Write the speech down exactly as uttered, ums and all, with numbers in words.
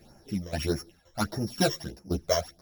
He measures are consistent with best